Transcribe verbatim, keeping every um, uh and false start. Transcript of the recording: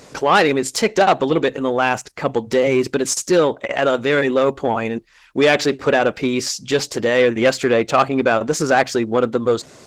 colliding. I mean, it's ticked up a little bit in the last couple days, but it's still at a very low point. And we actually put out a piece just today or yesterday talking about this is actually one of the most